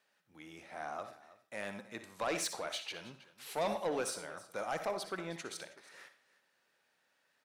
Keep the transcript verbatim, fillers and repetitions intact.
we have an advice question from a listener that I thought was pretty interesting.